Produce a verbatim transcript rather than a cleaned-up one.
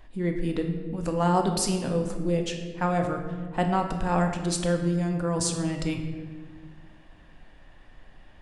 he repeated, with a loud, obscene oath which, however, had not the power to disturb the young girl's serenity.